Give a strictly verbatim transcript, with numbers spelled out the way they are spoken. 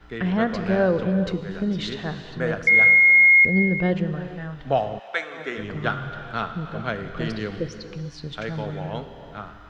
I had to go into the finished half to mix it. Then in the bedroom I found it. Bọn bên kỳ niệm dặn à, cũng hay kỳ niệm hay có bọn à